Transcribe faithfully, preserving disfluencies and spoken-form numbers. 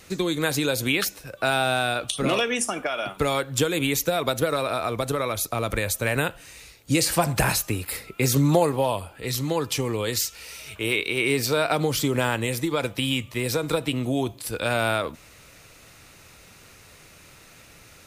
Si tu, Ignasi, l'has vist. Uh, però, no l'he vist encara. Però jo l'he vista, el vaig veure, el vaig veure a la, a la preestrena, i és fantàstic. És molt bo, és molt xulo, és, és emocionant, és divertit, és entretingut. Uh,